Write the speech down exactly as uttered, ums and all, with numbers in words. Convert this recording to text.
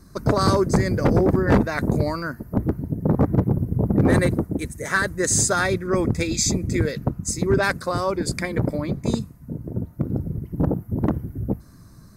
the clouds into over into that corner. And then it, it had this side rotation to it. See where that cloud is kind of pointy?